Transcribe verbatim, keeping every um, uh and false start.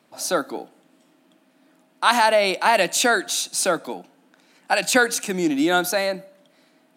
circle. I had a I had a church circle. I had a church community, you know what I'm saying?